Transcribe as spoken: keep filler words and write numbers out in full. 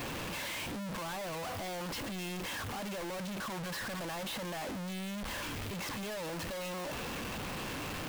in Braille, and the ideological discrimination that you experience being